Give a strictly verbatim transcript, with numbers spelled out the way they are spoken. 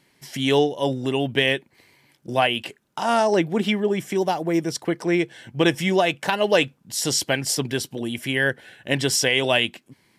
feel a little bit like, uh, like, would he really feel that way this quickly? But if you, like, kind of, like, suspend some disbelief here and just say, like,